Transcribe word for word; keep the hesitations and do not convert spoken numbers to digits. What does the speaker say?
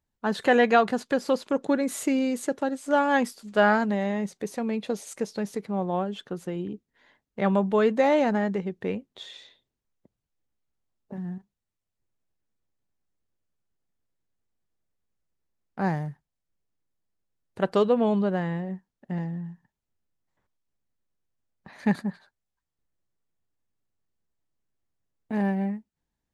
Acho que é legal que as pessoas procurem se, se atualizar, estudar, né? Especialmente essas questões tecnológicas aí. É uma boa ideia, né? De repente. É. É. Para todo mundo, né? É. É.